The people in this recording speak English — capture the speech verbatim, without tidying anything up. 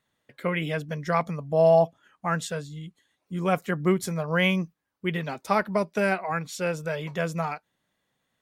Cody has been dropping the ball. Arn says, you, you left your boots in the ring. We did not talk about that. Arn says that he does not